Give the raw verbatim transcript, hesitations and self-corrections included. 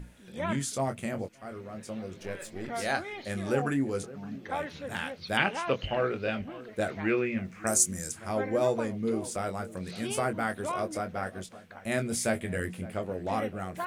Yeah. And you saw Campbell try to run some of those jet sweeps. Yeah. And Liberty was like that. That's the part of them that really impressed me is how well they move sideline from the inside backers, outside backers, and the secondary can cover a lot of ground